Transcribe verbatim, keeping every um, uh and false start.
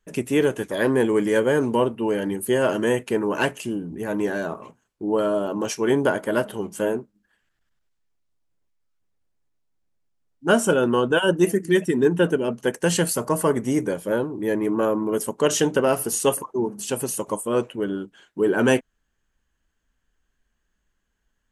كتيرة تتعمل، واليابان برضو يعني فيها أماكن وأكل يعني، آه، ومشهورين بأكلاتهم، فاهم؟ مثلا ما هو ده دي فكرتي، إن أنت تبقى بتكتشف ثقافة جديدة، فاهم؟ يعني ما ما بتفكرش أنت بقى في السفر واكتشاف الثقافات وال... والأماكن.